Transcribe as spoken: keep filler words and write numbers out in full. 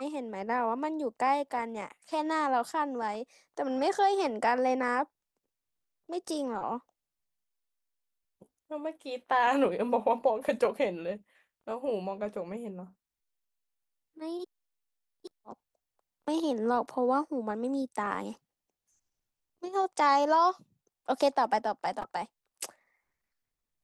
เห็นไหมล่ะว่ามันอยู่ใกล้กันเนี่ยแค่หน้าเราขั้นไว้ แต่มันไม่เคยเห็นกันเลยนะ ไม่จริงเหรอ แล้วเมื่อกี้ตาหนูยังบอกว่ามองกระจกเห็นเลย แล้วหูมองกระจกไม่เห็นเหรอ ไม่ไม่เห็นหรอกเพราะว่าหูมันไม่มีตาไงไม่เข้าใจหรอ โอเคต่อไปต่อไปต่อไป